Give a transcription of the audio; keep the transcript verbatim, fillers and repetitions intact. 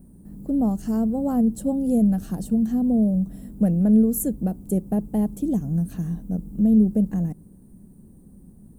คุณหมอคะเมื่อวานช่วงเย็นน่ะค่ะช่วงห้าโมงเหมือนมันรู้สึกแบบเจ็บแป๊บๆที่หลังอะค่ะแบบไม่รู้เป็นอะไร